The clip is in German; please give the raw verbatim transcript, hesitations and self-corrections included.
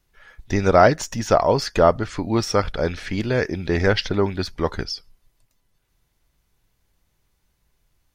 Den Reiz dieser Ausgabe verursacht ein Fehler in der Herstellung des Blockes.